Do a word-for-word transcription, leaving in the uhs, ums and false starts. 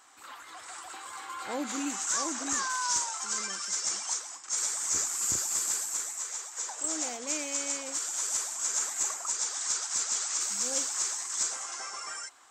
Oh, delete. Oh, delete. Olele. Boy.